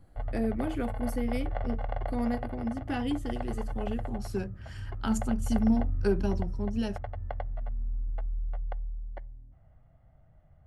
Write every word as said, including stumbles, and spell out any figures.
Heu, moi, je leur conseillerais, on quand on a quand on dit Paris, c'est vrai que les étrangers pensent, heu, instinctivement, heu, pardon, quand on dit la